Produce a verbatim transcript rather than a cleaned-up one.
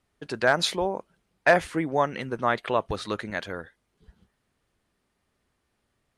At the dance floor, everyone in the nightclub was looking at her.